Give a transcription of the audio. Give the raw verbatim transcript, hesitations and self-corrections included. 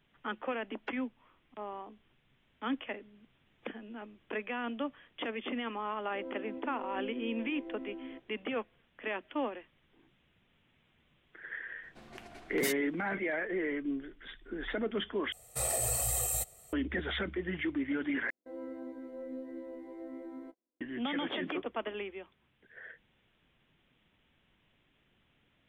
ancora di più, uh, anche pregando, ci avviciniamo alla eternità, all'invito di, di Dio creatore. Eh, Maria, eh, sabato scorso in chiesa San Pietro di Giubileo di Re. Non ho sentito, Padre Livio.